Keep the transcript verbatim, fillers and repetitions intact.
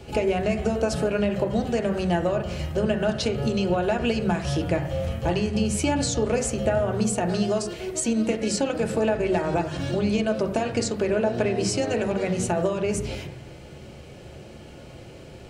Y anécdotas fueron el común denominador de una noche inigualable y mágica. Al iniciar su recitado a Mis amigos, sintetizó lo que fue la velada, un lleno total que superó la previsión de los organizadores.